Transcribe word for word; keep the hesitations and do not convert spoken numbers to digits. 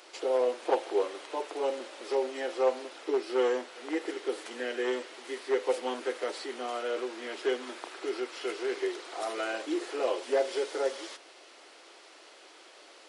To pokłon. Pokłon żołnierzom, którzy nie tylko zginęli w bitwie pod Monte Cassino, ale również tym, którzy przeżyli. Ale ich los jakże tragiczny.